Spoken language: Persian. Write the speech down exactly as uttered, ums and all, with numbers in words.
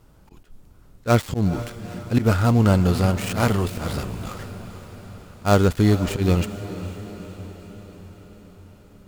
درسخون بود ولی به همون اندازه هم شر و سرزبون دار. هر دفعه یه گوشه دانش